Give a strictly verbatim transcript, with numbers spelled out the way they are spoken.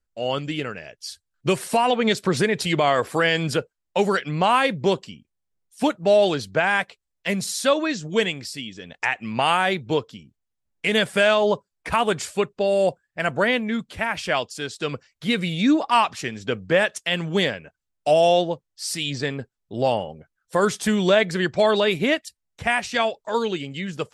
on the internet. The following is presented to you by our friends over at MyBookie. Football is back, and so is winning season at MyBookie. N F L, college football, and a brand new cash-out system give you options to bet and win all season long. First two legs of your parlay hit, cash out early and use the